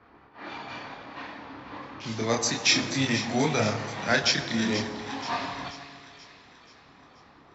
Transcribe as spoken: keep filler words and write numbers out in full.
двадцать четыре года а четыре